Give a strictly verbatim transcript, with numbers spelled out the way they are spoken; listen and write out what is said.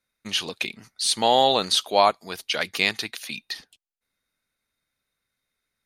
Strange-looking, small and squat with gigantic feet.